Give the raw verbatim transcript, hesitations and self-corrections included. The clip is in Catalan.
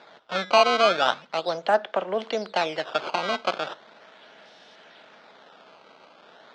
Empori d'allò, aguantat per l'últim tall de façana per